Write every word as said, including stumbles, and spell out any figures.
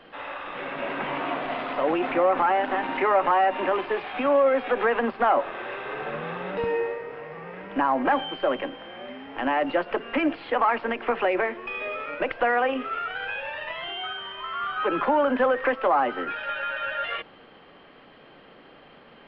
So we purify it and purify it until it's as pure as the driven snow. Now melt the silicon and add just a pinch of arsenic for flavor. Mix thoroughly and cool until it crystallizes.